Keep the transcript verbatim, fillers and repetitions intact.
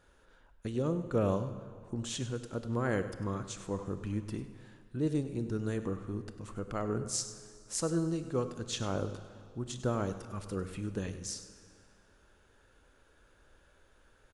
A young girl whom she had admired much for her beauty, living in the neighborhood of her parents, suddenly got a child which died after a few days.